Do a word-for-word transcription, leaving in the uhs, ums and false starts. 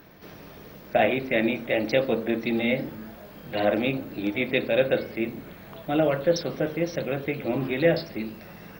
काही त्यांनी त्यांच्या पद्धतीने धार्मिक विधी ते करत असतील, मला वाटतं स्वतः ते सगळं ते घेऊन गेले असतील.